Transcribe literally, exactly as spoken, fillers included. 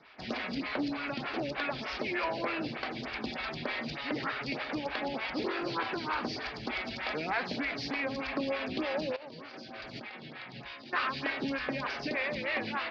Ninguna población y aquí somos ratas asfixiando el sol. Nadie puede hacer